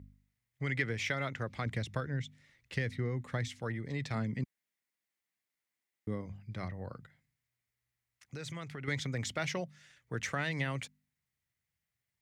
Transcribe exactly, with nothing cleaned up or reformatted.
I want to give a shout out to our podcast partners, K F U O, Christ for You Anytime, K F U O dot org. This month we're doing something special. We're trying out